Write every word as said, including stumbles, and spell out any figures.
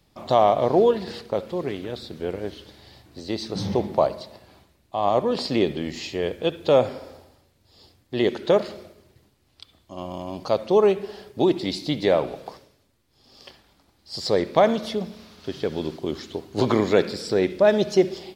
та роль, в которой я собираюсь здесь выступать. А роль следующая. Это лектор, который будет вести диалог со своей памятью. То есть я буду кое-что выгружать из своей памяти